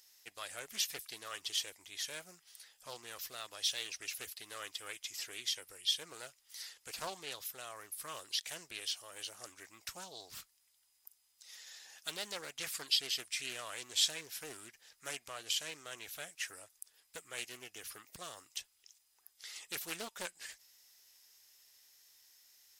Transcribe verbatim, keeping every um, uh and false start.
by Hovis fifty-nine to seventy-seven, wholemeal flour by Sainsbury's fifty-nine to eighty-three, so very similar, but wholemeal flour in France can be as high as one hundred twelve. And then there are differences of G I in the same food made by the same manufacturer but made in a different plant. If we look at